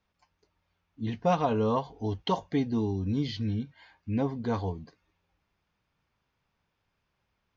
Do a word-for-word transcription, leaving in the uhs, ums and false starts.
Il part alors au Torpedo Nijni Novgorod.